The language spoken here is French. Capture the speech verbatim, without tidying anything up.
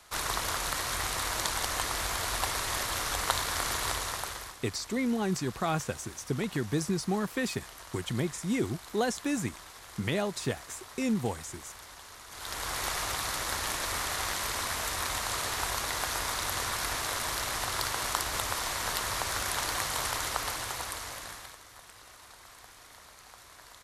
It streamlines your processes to make your business more efficient, which makes you less busy. Mail checks, invoices.